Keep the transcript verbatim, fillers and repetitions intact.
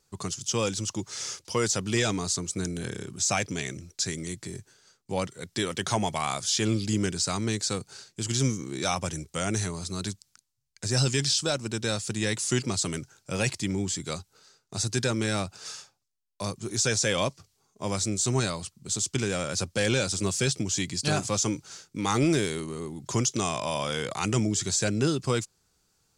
på konservatoriet, jeg ligesom skulle prøve at etablere mig som sådan en øh, sideman-ting, ikke? Hvor det, og det kommer bare sjældent lige med det samme, ikke? Så jeg skulle ligesom, jeg arbejdede i en børnehave og sådan noget. Det, altså, jeg havde virkelig svært ved det der, fordi jeg ikke følte mig som en rigtig musiker. Og så det der med at, og, så jeg sagde op, og var sådan, så må jeg jo, så spillede jeg altså balle, altså sådan noget festmusik i stedet ja. for, som mange øh, kunstnere og øh, andre musikere ser ned på, ikke?